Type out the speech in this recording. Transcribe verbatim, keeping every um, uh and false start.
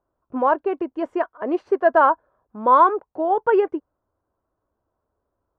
Market इत्यस्य अनिश्चितता मां कोपयति।